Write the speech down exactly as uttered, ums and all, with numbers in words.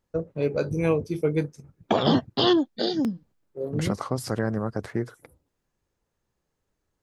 هيبقى الدنيا لطيفة جدا. مش فاهمني؟ هتخسر يعني، معاك هتفيدك.